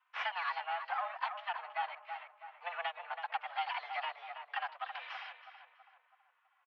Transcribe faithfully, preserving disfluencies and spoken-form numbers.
سنة على ما يبدو أو أكثر من ذلك من هنا من منطقة الغير على الجرادي قناة بلقيس.